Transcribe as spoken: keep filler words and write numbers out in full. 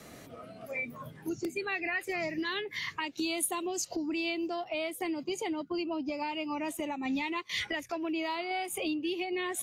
Bueno, muchísimas gracias, Hernán. Aquí estamos cubriendo esta noticia. No pudimos llegar en horas de la mañana. Las comunidades indígenas